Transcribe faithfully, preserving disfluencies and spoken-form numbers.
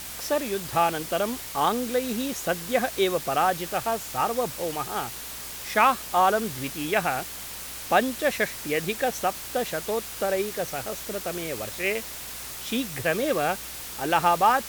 बक्सर् युद्धानन्तरम् आङ्ग्लैः सद्यः एव पराजितः सार्वभौमः शाह् आलम् द्वितीयः पञ्चषष्ट्यधिकसप्तशतोत्तरैकसहस्रतमे वर्षे शीघ्रमेव अल्लाहाबाद्